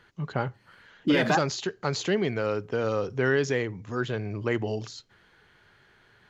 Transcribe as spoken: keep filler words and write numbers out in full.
Okay. But yeah, because on st- on streaming the the there is a version labeled